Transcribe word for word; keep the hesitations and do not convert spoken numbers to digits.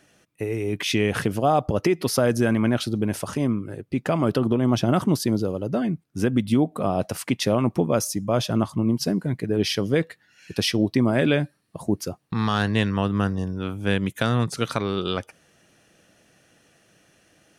כשחברה פרטית עושה את זה, אני מניח שזה בנפחים פי כמה יותר גדולים ממה שאנחנו עושים את זה, אבל עדיין, זה בדיוק התפקיד שלנו פה, והסיבה שאנחנו נמצאים כאן, כדי לשווק את השירותים האלה החוצה. מעניין, מאוד מעניין, ומכאן אני צריך